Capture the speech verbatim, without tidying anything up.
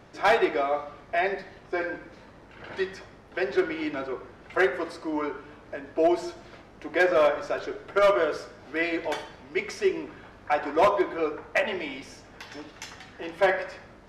Heidegger, and then did Benjamin, also Frankfurt School, and both together is such a perverse way of mixing ideological enemies. In fact,